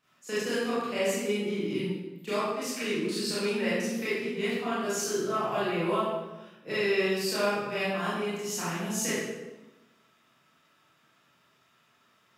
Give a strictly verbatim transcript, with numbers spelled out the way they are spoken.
Så i stedet for at passe ind i en jobbeskrivelse, som en eller anden tilfældig headhunter sidder og laver, øh, så være meget mere designer selv.